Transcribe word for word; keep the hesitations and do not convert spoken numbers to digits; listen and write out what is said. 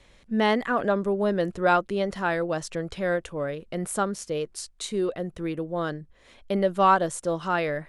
Men outnumber women throughout the entire Western Territory, in some states two and three to one, in Nevada still higher.